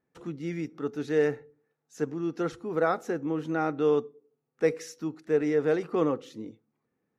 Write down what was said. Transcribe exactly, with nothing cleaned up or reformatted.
trošku divit, protože se budu trošku vrátit možná do textu, který je velikonoční.